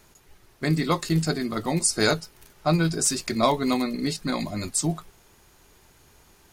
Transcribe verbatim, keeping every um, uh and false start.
Wenn die Lok hinter den Waggons fährt, handelt es sich genau genommen nicht mehr um einen Zug.